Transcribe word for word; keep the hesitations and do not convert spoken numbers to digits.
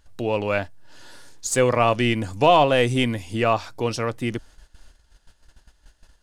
puolue seuraaviin vaaleihin ja konservatiivi